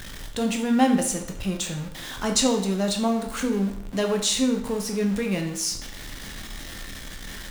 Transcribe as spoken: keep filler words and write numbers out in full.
Don't you remember, said the patron, I told you that among the crew there were two Corsican brigands.